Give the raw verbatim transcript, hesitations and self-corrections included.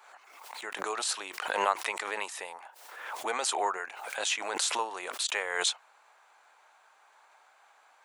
You're to go to sleep and not think of anything, Wemyss ordered as she went slowly upstairs.